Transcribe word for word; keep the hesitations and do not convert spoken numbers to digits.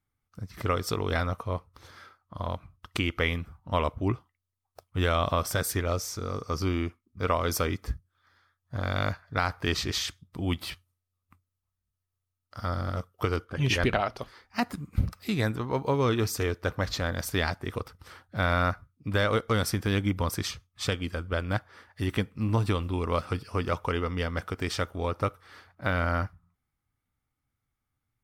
egyik rajzolójának a, a képein alapul. Ugye a, a Cecil az, az ő rajzait e, látta, és, és úgy e, kötöttek. Inspirálta. Ilyen. Hát igen, valahogy összejöttek megcsinálni ezt a játékot. E, de olyan szinten, hogy a Gibbons is segített benne. Egyébként nagyon durva, hogy, hogy akkoriban milyen megkötések voltak. E,